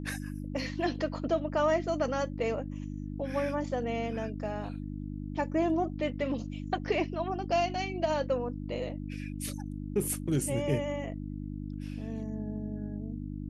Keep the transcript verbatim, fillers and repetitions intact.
なんか子供かわいそうだなって思いましたね。なんか、ひゃくえん持ってってもひゃくえんのもの買えないんだと思って。そうですね。ねえ。うーん。